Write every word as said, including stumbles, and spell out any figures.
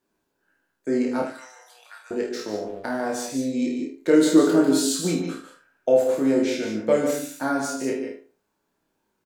the allegorical and the literal, as he goes through a kind of sweep of creation, both as it